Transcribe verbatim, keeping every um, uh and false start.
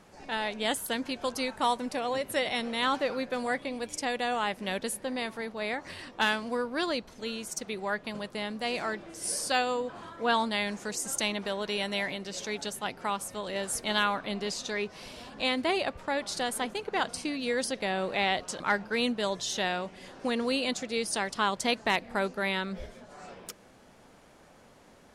Uh, yes, some people do call them toilets, and now that we've been working with Toto, I've noticed them everywhere. Um, we're really pleased to be working with them. They are so well known for sustainability in their industry, just like Crossville is in our industry. And they approached us, I think about two years ago at our Green Build show when we introduced our Tile Take Back program